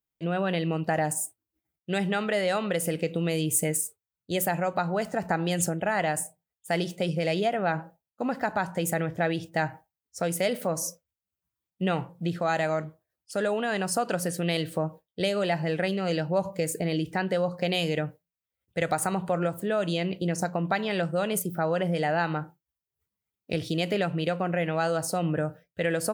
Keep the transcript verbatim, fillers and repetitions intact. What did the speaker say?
nuevo en el montaraz. No es nombre de hombres el que tú me dices. Y esas ropas vuestras también son raras. ¿Salisteis de la hierba? ¿Cómo escapasteis a nuestra vista? ¿Sois elfos? No, dijo Aragorn. Solo uno de nosotros es un elfo, Legolas del reino de los bosques en el distante bosque negro. Pero pasamos por los Lorien y nos acompañan los dones y favores de la dama. El jinete los miró con renovado asombro, pero los